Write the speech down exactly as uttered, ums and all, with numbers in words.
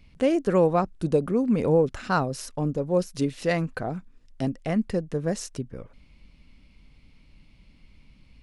They drove up to the gloomy old house on the Vozdivzhenka and entered the vestibule.